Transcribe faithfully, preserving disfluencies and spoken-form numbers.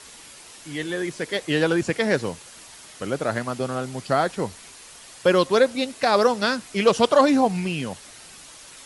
Y él le dice, ¿qué? Y ella le dice, ¿qué es eso? Pues le traje McDonald's al muchacho. Pero tú eres bien cabrón, ¿ah? ¿eh? Y los otros hijos míos.